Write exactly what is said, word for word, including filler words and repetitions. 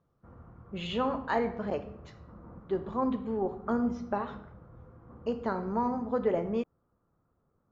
Jean Albrecht de Brandebourg-Ansbach est un membre de la maison